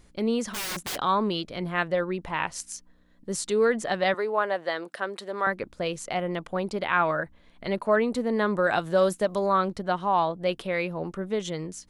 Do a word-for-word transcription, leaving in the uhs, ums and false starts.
In these halls they all meet and have their repasts. The stewards of every one of them come to the marketplace at an appointed hour, and according to the number of those that belong to the hall they carry home provisions.